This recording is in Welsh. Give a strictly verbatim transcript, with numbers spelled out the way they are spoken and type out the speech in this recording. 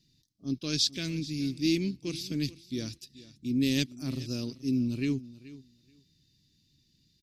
ond does ganddi ddim gwrthwynebiad i neb arddel unrhyw